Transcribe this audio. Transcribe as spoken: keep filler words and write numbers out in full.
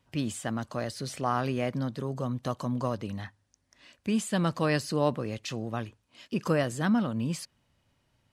pisama koja su slali jedno drugom tokom godina, pisama koja su oboje čuvali i koja zamalo nisu